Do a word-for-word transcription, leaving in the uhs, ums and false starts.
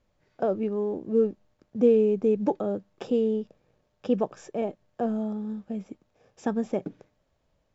uh we will we'll they they book a K K box at uh where is it somerset